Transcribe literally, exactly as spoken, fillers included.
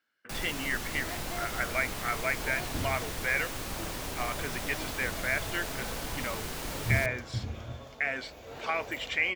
ten-year period. I, I like I like that model better because uh, it gets us there faster. Because you know, as as politics change.